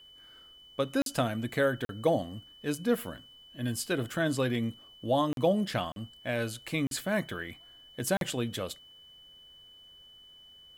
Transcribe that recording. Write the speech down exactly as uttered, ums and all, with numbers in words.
But this time the character Gong is different, and instead of translating Wang Gongchang as King's Factory, it's actually just